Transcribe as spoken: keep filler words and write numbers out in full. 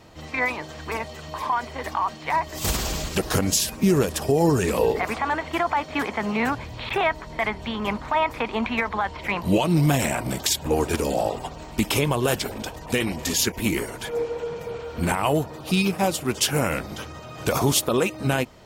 Experience with haunted objects. The conspiratorial. Every time a mosquito bites you, it's a new chip that is being implanted into your bloodstream. One man explored it all, became a legend, then disappeared. Now he has returned to host the late night